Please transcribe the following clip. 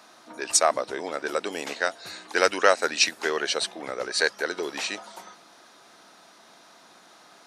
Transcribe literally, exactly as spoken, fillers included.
del sabato e una della domenica, della durata di cinque ore ciascuna, dalle sette alle dodici,